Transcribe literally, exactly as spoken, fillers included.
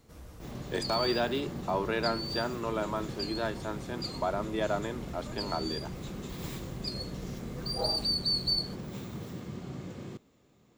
Eztabaidari aurrerantzean nola eman segida izan zen Barandiaranen azken galdera.